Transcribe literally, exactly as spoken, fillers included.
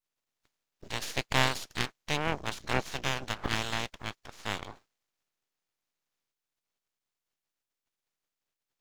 Jessica's acting was considered the highlight of the film.